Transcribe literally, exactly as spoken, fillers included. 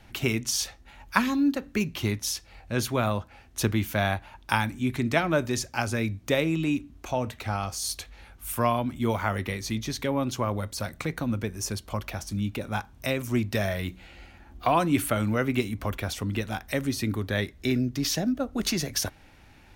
kids and big kids as well, to be fair. And you can download this as a daily podcast from your Harrogate. So you just go onto our website, click on the bit that says podcast, and you get that every day on your phone, wherever you get your podcast from. You get that every single day in December, which is exciting.